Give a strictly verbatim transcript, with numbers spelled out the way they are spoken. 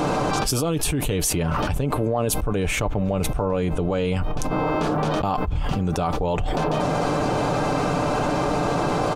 So there's only two caves here. I think one is probably a shop and one is probably the way up in the Dark World.